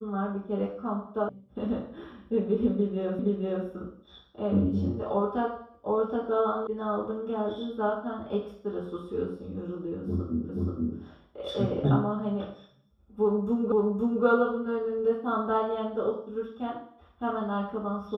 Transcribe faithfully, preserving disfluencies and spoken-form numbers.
Bunlar bir kere kampta biliyorsun. biliyorsun. Evet, şimdi ortak ortak alanını aldın geldin zaten ekstra susuyorsun, yoruluyorsun. Ee, ama hani bu bungalovun önünde sandalyende otururken hemen arkadan